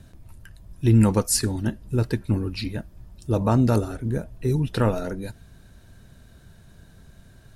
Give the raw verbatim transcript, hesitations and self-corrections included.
L'innovazione, la tecnologia, la banda larga e ultralarga.